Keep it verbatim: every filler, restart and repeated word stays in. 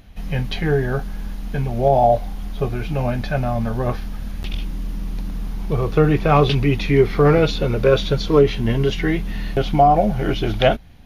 interior in the wall, so there's no antenna on the roof. With a thirty thousand B T U furnace and the best insulation in the industry, this model, here's his vent.